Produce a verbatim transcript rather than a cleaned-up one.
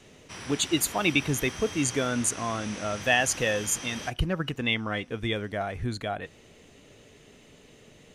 Which it's funny because they put these guns on uh, Vasquez, and I can never get the name right of the other guy who's got it.